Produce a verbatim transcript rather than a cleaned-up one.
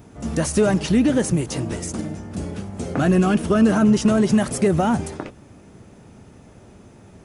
dass du ein klügeres Mädchen bist. Meine neuen Freunde haben dich neulich nachts gewarnt.